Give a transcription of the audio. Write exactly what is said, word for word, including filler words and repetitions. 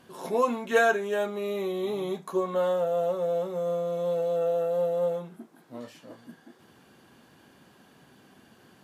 خون گریه می کنم.